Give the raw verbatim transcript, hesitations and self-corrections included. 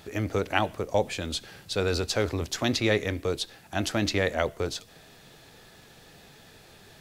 input-output options. So there's a total of twenty-eight inputs and twenty-eight outputs.